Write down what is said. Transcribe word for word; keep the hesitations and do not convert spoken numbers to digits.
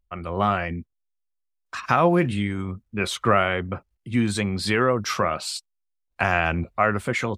on the line. How would you describe using zero trust and artificial